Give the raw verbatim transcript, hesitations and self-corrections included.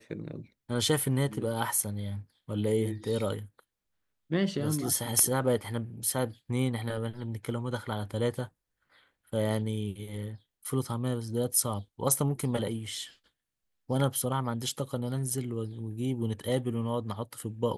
فيلم يلا. انا شايف ان هي تبقى احسن يعني، ولا ايه؟ انت ايه ماشي. رايك؟ ماشي يا عم. اصل الساعه الساعة بقت، احنا ساعه اتنين، احنا بقينا بنتكلم داخل على تلاتة. فيعني آه، فول وطعمية بس دلوقتي صعب، واصلا ممكن ما الاقيش. وانا بصراحه ما عنديش طاقه ان انا انزل واجيب ونتقابل ونقعد نحط في اطباق